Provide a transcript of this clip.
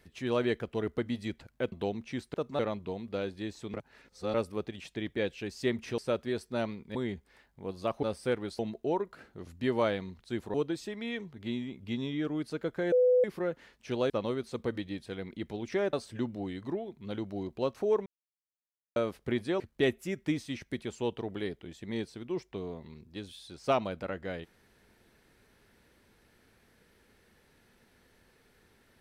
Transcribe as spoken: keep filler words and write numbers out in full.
Человек, который победит, это рандом, чисто рандом, да, здесь он раз, два, три, четыре, пять, шесть, семь человек, соответственно, мы вот заходим на сервис точка орг, вбиваем цифру до семи, генерируется какая-то цифра, человек становится победителем и получает нас любую игру на любую платформу в пределах пять тысяч пятьсот рублей, то есть имеется в виду, что здесь самая дорогая